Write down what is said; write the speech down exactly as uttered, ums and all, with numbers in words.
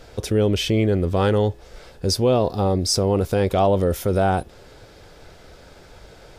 reel machine and the vinyl as well. Um, so I want to thank Oliver for that.